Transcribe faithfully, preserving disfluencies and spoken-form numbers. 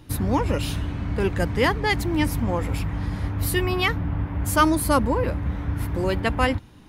Сможешь? Только ты отдать мне сможешь. Всю меня? Саму собою? Вплоть до пальца.